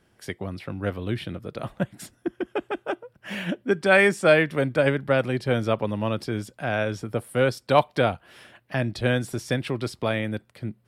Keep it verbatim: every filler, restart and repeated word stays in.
ones from Revolution of the Daleks. The day is saved when David Bradley turns up on the monitors as the first Doctor and turns the central display in the con-